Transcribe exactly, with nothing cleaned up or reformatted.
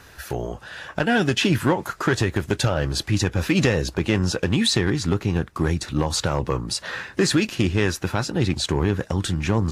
four. And now the chief rock critic of the Times, Peter Perfides, begins a new series looking at great lost albums. This week he hears the fascinating story of Elton John's